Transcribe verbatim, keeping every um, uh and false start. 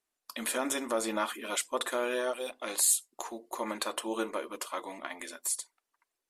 Im Fernsehen war sie nach ihrer Sportkarriere als Co-Kommentatorin bei Übertragungen eingesetzt.